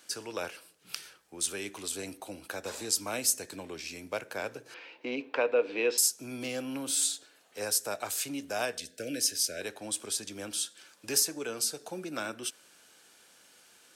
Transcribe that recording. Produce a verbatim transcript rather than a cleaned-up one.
celular. Os veículos vêm com cada vez mais tecnologia embarcada e cada vez menos esta afinidade tão necessária com os procedimentos de segurança combinados.